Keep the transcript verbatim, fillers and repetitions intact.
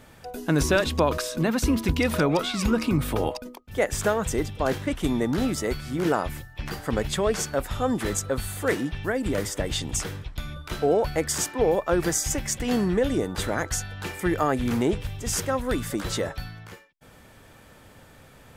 And the search box never seems to give her what she's looking for. Get started by picking the music you love from a choice of hundreds of free radio stations. Or explore over sixteen million tracks through our unique Discovery feature.